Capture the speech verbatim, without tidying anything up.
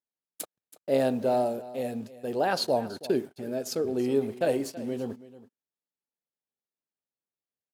and uh, and they last longer too, and that certainly is the case. You may never